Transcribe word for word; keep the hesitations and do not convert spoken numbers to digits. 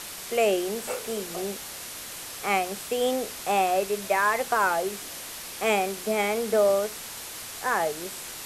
plain skin and seen had dark eyes, and then those eyes